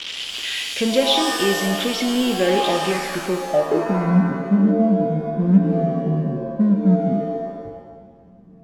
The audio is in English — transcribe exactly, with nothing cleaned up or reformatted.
Congestion is increasingly very obvious because of